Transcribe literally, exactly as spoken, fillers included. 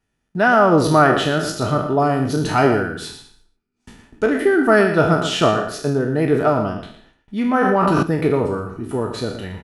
Now's my chance to hunt lions and tigers. But if you're invited to hunt sharks in their native element, you might want to think it over before accepting.